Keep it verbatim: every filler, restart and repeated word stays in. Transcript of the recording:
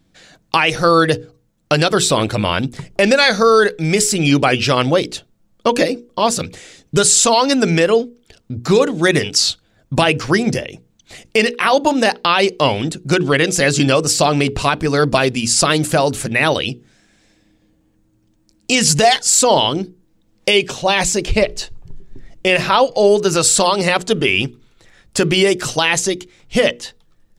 I heard another song come on, and then I heard Missing You by John Waite. Okay, awesome. The song in the middle, Good Riddance by Green Day. An album that I owned, Good Riddance, as you know, the song made popular by the Seinfeld finale. Is that song a classic hit? And how old does a song have to be to be a classic hit?